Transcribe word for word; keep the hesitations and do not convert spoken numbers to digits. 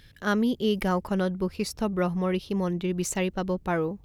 আমি এই গাঁওখনত বশিষ্ঠ ব্ৰহ্মঋষি মন্দিৰ বিচাৰি পাব পাৰোঁ